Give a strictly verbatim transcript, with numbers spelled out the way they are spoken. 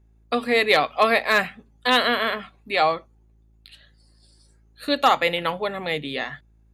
โอเคเดี๋ยวโอเคอ่ะอ่ะอ่ะอ่ะเดี๋ยวคือต่อไปนี้น้องควรทำไงดีอะ